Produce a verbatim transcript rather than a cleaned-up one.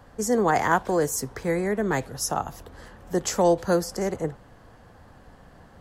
Reason why Apple is superior to Microsoft, the troll posted in